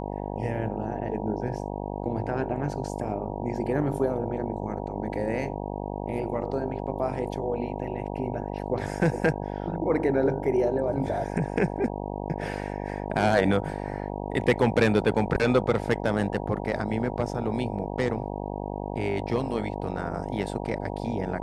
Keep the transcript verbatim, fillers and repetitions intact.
Y de verdad, entonces, como estaba tan asustado, ni siquiera me fui a dormir a mi cuarto, me quedé en el cuarto de mis papás hecho bolita en la esquina del cuarto, porque no los quería levantar. Ay, no, eh, te comprendo, te comprendo perfectamente, porque a mí me pasa lo mismo, pero eh, yo no he visto nada, y eso que aquí en la